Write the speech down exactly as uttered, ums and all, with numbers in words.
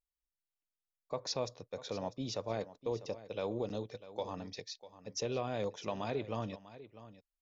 Kaks aastat peaks olema piisav aeg tootjatele uue nõudega kohanemiseks, et selle aja jooksul oma äriplaani